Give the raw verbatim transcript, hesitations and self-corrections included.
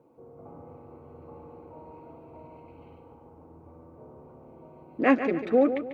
Nach dem Tod